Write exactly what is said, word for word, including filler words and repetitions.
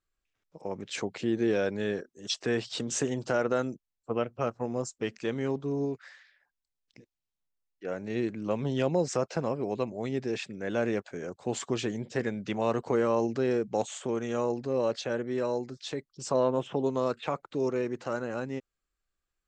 Abi çok iyiydi yani. İşte kimse Inter'den bu kadar performans beklemiyordu. Yani Lamine Yamal zaten abi, o adam on yedi yaşında neler yapıyor ya. Koskoca Inter'in Di Marco'yu aldı, Bastoni'yi aldı, Acerbi'yi aldı, çekti sağına soluna, çaktı oraya bir tane. Yani